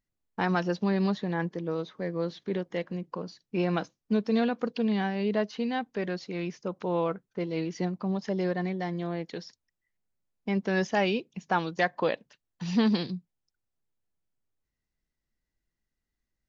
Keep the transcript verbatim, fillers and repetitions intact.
Además es muy emocionante los juegos pirotécnicos y demás. No he tenido la oportunidad de ir a China, pero sí he visto por televisión cómo celebran el año ellos. Entonces ahí estamos de acuerdo.